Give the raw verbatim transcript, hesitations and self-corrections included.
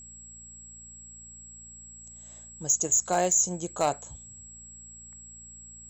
мастерская синдикат